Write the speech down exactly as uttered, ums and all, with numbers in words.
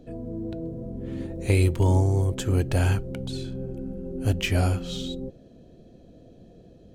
able to adapt, adjust,